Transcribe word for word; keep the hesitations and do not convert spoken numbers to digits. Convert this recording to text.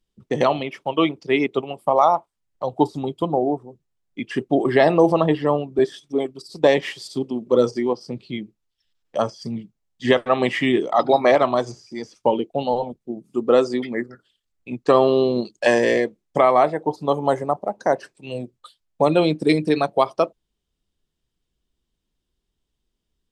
Porque realmente, quando eu entrei, todo mundo fala, ah, é um curso muito novo. E, tipo, já é novo na região desse, do, do Sudeste, Sul do Brasil, assim, que, assim, geralmente aglomera mais assim, esse polo econômico do Brasil mesmo. Então, é, pra lá já é curso novo, imagina pra cá. Tipo, no- quando eu entrei, eu entrei na quarta